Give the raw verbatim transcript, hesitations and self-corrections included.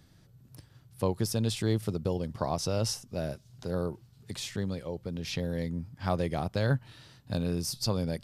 focus industry for the building process that they're extremely open to sharing how they got there, and it is something that